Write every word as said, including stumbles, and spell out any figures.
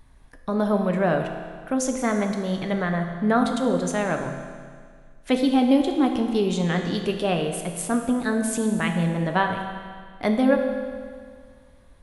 On the homeward road, cross-examined me in a manner not at all desirable, for he had noted my confusion and eager gaze at something unseen by him in the valley, and there